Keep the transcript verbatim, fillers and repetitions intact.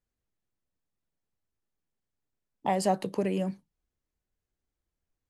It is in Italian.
Eh, esatto, pure io.